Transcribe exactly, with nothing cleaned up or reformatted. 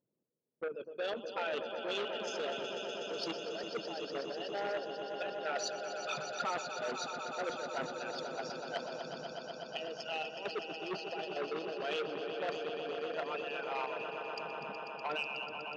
For the film titled Queen and Sin, which is directed by Yelena Cosmos, and it's uh, also produced by Alina Way, who's also on that, um, on